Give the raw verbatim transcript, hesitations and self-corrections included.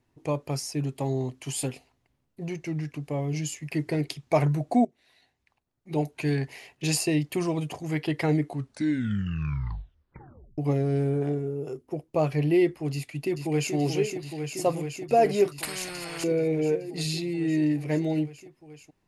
Pas passer le temps tout seul. Du tout, du tout pas. Je suis quelqu'un qui parle beaucoup, donc euh, j'essaye toujours de trouver quelqu'un à m'écouter pour, euh, pour parler, pour discuter, pour échanger. Ça ne veut pas dire que euh, j'ai vraiment une